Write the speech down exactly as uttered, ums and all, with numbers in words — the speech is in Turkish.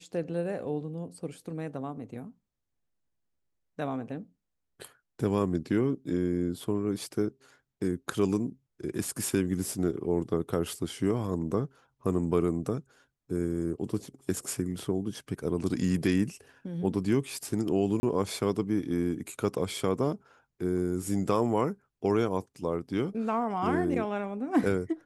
müşterilere oğlunu soruşturmaya devam ediyor. Devam edelim. Devam ediyor. Ee, sonra işte e, kralın e, eski sevgilisini orada karşılaşıyor Han'da, Han'ın barında. Ee, o da eski sevgilisi olduğu için pek araları iyi değil. Hı hı. O da diyor ki işte senin oğlunu aşağıda bir e, iki kat aşağıda e, zindan var. Oraya attılar diyor. Normal Ee, diyorlar ama değil mi? evet.